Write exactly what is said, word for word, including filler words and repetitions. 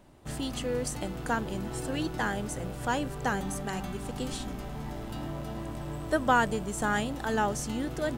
features and come in three times and five times magnification. The body design allows you to